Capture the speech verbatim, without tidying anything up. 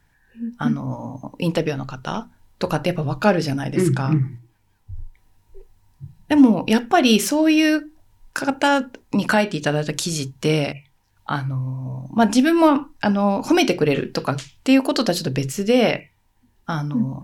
あの、インタビュアーの方とかってやっぱわかるじゃないですか。うんうん、でも、やっぱりそういう方に書いていただいた記事って、あの、まあ、自分も、あの、褒めてくれるとかっていうこととはちょっと別で、あの、うん、